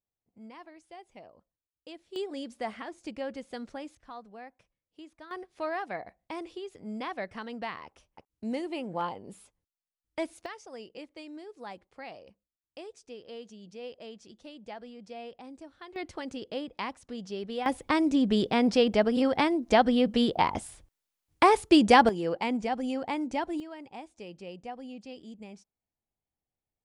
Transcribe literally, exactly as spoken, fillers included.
Never says who. If he leaves the house to go to some place called work, he's gone forever, and he's never coming back. Moving ones. Especially if they move like prey. H D A G J H E K W J N two twenty-eight X B J B S N D B N J W N W B S S B W N W N W N S J J W J E N